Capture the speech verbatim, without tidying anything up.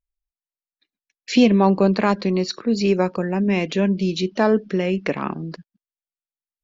Firma un contratto in esclusiva con la major Digital Playground.